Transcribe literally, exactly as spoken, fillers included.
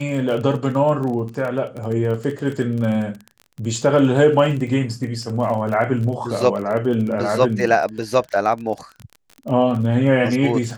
لا ضرب نار وبتاع، لا هي فكره ان بيشتغل اللي هي مايند جيمز دي بيسموها، او العاب المخ او بالظبط العاب الالعاب بالظبط ال... لا بالظبط العاب مخ اه ان هي يعني ايه مظبوط